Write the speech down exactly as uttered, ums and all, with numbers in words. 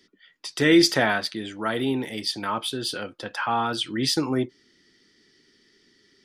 Today's task is writing a synopsis of Tata's recently